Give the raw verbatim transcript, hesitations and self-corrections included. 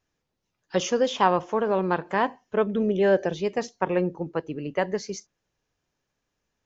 Això deixava fora del mercat prop d'un milió de targetes per la incompatibilitat de sistema.